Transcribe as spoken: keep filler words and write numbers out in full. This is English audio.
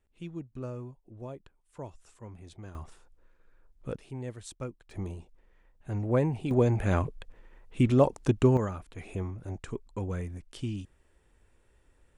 He would blow white froth from his mouth, but he never spoke to me, and when he went out, he locked the door after him and took away the key.